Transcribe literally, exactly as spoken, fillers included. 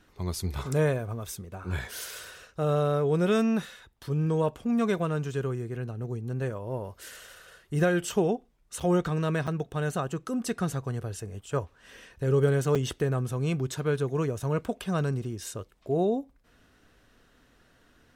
반갑습니다. 네, 반갑습니다. 네. 어, 오늘은 분노와 폭력에 관한 주제로 얘기를 나누고 있는데요. 이달 초 서울 강남의 한복판에서 아주 끔찍한 사건이 발생했죠. 대로변에서 이십 대 남성이 무차별적으로 여성을 폭행하는 일이 있었고